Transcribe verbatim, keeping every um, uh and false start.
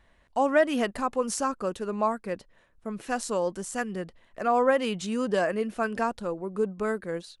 Already had Caponsacco to the market from Fesol descended, and already Giuda and Infangato were good burghers.